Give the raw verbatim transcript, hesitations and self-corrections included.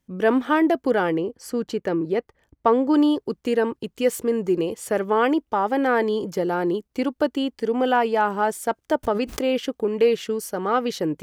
ब्रह्माण्डपुराणे सूचितं यत् पङ्गुनी उत्तिरम् इत्यस्मिन् दिने सर्वाणि पावनानि जलानि तिरुपति तिरुमलायाः सप्त पवित्रेषु कुण्डेषु समाविशन्ति।